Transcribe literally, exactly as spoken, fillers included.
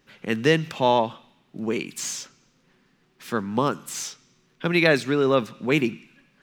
And then Paul waits for months. How many of you guys really love waiting?